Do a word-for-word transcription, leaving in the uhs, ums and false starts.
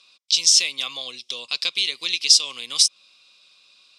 ci insegna molto a capire quelli che sono i nostri